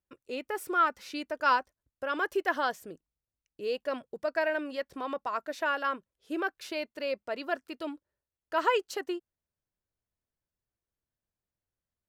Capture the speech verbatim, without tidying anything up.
एतस्मात् शीतकात् प्रमथितः अस्मि, एकम् उपकरणं यत् मम पाकशालां हिमक्षेत्रे परिवर्तितुं कः इच्छति?